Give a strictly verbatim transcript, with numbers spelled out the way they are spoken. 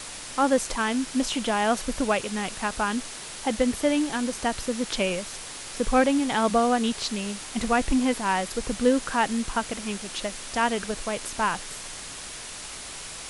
All this time, Mister Giles, with the white nightcap on, had been sitting on the steps of the chaise, supporting an elbow on each knee, and wiping his eyes with a blue cotton pocket-handkerchief dotted with white spots.